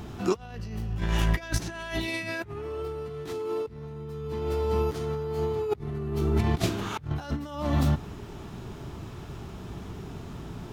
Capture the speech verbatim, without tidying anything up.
гладит касание. Одно